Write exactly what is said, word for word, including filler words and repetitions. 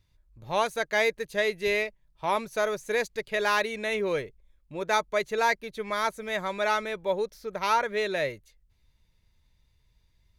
भऽ सकैत छै जे हम सर्वश्रेष्ठ खेलाड़ी नहि होइ मुदा पछिला किछु मासमे हमरामे बहुत सुधार भेल अछि।